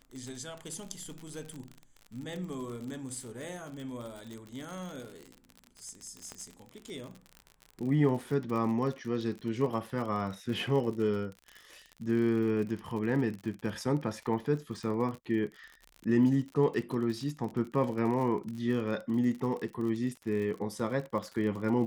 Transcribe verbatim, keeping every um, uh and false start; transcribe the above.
j'ai l'impression qu'il s'oppose à tout. Même, euh, même au solaire, même à l'éolien, euh, c'est, c'est, c'est compliqué. Hein. Oui, en fait, bah, moi, tu vois, j'ai toujours affaire à ce genre de, de, de problèmes et de personnes parce qu'en fait, il faut savoir que les militants écologistes, on ne peut pas vraiment dire militants écologistes et on s'arrête parce qu'il y a vraiment